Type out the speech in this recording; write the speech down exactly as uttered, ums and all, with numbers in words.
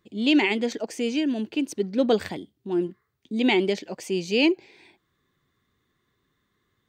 اللي ما عندهاش الاكسجين ممكن تبدلو بالخل. المهم اللي ما عندهاش الاكسجين